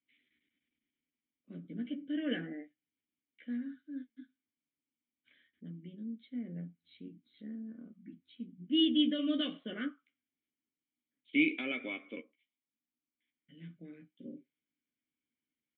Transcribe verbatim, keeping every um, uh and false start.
Oddio, ma che parola è? Ca... La B non c'è, la C c'è, la B C. D di Domodossola? Sì, alla quattro. Alla quattro.